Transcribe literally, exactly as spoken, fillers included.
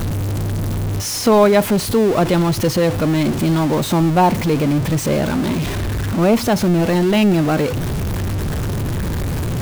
Så jag förstod att jag måste söka mig till något som verkligen intresserar mig. Och eftersom jag redan länge varit